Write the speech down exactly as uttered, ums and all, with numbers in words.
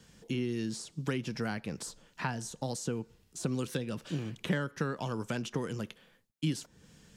is Rage of Dragons. Has also similar thing of mm. character on a revenge story and like is